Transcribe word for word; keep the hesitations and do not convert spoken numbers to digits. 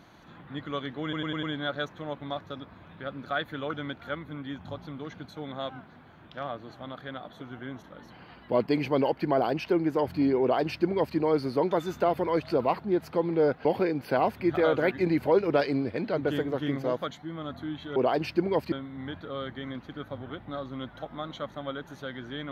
Nicola Rigoni, der nachher das Tor noch gemacht hat. Wir hatten drei, vier Leute mit Krämpfen, die trotzdem durchgezogen haben. Ja, also es war nachher eine absolute Willensleistung. War, denke ich mal, eine optimale Einstellung jetzt auf die, oder Einstimmung auf die neue Saison. Was ist da von euch zu erwarten? Jetzt kommende Woche in Zerf, geht ja, der also direkt in die Vollen oder in Hentern, besser gegen, gesagt, gegen Zerf? Gegen spielen wir natürlich oder Einstimmung auf die mit äh, gegen den Titelfavoriten. Also eine Top-Mannschaft haben wir letztes Jahr gesehen.